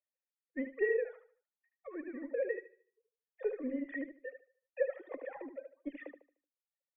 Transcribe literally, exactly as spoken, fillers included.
huit heures. Vous devez aller soixante-dix-huit, deux cent quarante, ici.